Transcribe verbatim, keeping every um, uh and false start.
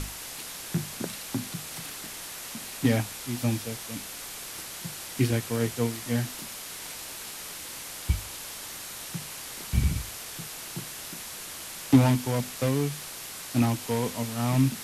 Yeah, he's on second. He's like right over here. You want to go up those, and I'll go around.